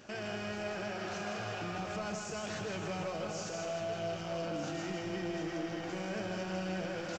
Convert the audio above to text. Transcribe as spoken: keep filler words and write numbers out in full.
نفس صخره برا سر